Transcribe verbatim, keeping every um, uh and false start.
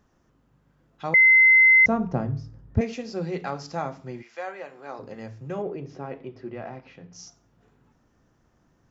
However, sometimes patients who hit our staff may be very unwell and have no insight into their actions.